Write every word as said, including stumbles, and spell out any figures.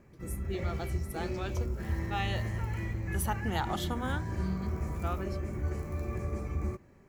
Das Thema, was ich sagen wollte, weil das hatten wir ja auch schon mal, glaube ich.